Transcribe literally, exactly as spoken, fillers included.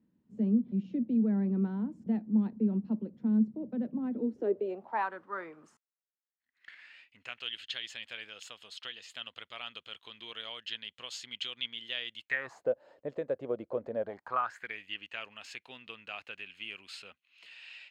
You should be wearing a mask. That might be on public transport, but it might also be in crowded rooms. Intanto gli ufficiali sanitari della South Australia si stanno preparando per condurre oggi e nei prossimi giorni migliaia di test nel tentativo di contenere il cluster e di evitare una seconda ondata del virus.